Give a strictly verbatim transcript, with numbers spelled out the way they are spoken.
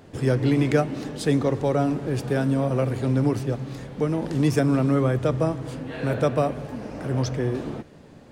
Clínica se incorporan este año a la región de Murcia. Bueno, inician una nueva etapa, una etapa, creemos que